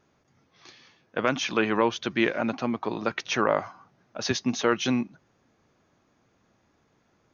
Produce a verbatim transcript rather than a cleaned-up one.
Eventually he rose to be anatomical lecturer, assistant surgeon,